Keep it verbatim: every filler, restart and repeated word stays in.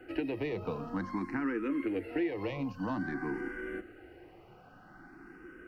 to the vehicles which will carry them to a prearranged rendezvous.